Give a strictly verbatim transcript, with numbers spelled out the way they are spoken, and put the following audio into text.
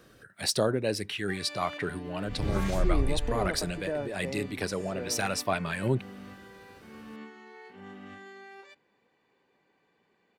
I started as a curious doctor who wanted to learn more about these products, and I did because I wanted to satisfy my own